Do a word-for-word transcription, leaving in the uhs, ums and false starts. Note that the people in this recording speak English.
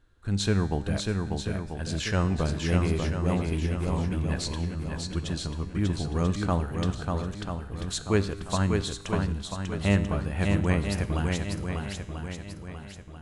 Considerable depth, considerable depth, as is shown by the radiation relative foamy nest, which is of a beautiful rose color, rose color, with exquisite fineness, and by the heavy waves that lash.